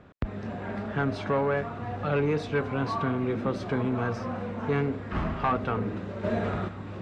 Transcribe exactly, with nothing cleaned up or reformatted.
Hans Stroheck earliest reference to him refers to him as young Hartung.